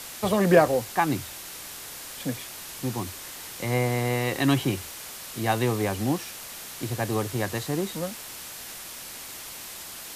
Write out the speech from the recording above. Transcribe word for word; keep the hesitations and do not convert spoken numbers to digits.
στον Ολυμπιακό. Κανείς. Συνέχισε. Λοιπόν, ε, ενοχή για δύο βιασμούς. Είχε κατηγορηθεί για τέσσερις. Ναι.